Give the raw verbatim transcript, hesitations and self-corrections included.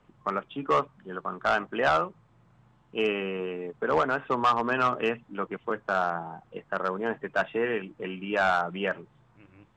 con los chicos y con cada empleado. Eh, pero bueno, eso más o menos es lo que fue esta esta reunión, este taller el, el día viernes.